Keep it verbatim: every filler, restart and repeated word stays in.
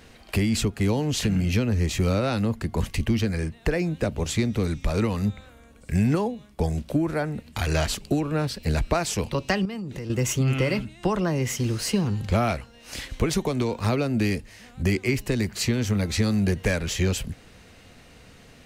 que hizo que once millones de ciudadanos, que constituyen el treinta por ciento del padrón, no concurran a las urnas en las PASO. Totalmente, el desinterés mm. por la desilusión. Claro. Por eso cuando hablan de, de esta elección es una elección de tercios,